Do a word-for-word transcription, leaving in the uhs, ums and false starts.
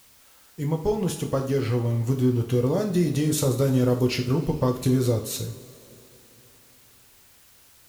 И мы полностью поддерживаем выдвинутую Ирландией идею создания рабочей группы по активизации.